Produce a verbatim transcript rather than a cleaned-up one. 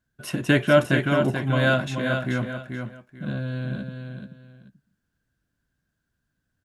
te tekrar tekrar okumaya şey yapıyor. Ee,